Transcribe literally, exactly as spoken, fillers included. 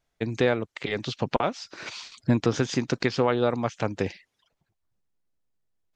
diferente a lo que querían tus papás. Entonces siento que eso va a ayudar bastante.